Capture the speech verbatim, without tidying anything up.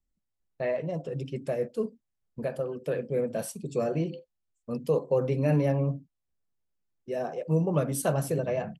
kayaknya untuk di kita itu nggak terlalu terimplementasi kecuali untuk codingan yang ya, ya umum lah, bisa masih lah kayak